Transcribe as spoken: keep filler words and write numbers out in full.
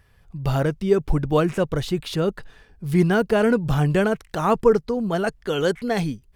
भारतीय फुटबॉलचा प्रशिक्षक विनाकारण भांडणात का पडतो मला कळत नाही.